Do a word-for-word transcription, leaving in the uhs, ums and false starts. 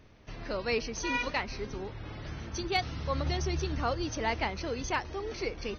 可谓是幸福感十足。今天我们跟随镜头一起来感受一下冬至这